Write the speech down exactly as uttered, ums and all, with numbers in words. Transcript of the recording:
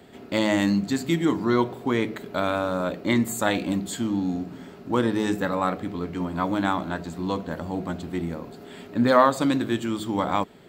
and just give you a real quick uh, insight into what it is that a lot of people are doing. I went out and I just looked at a whole bunch of videos, and there are some individuals who are out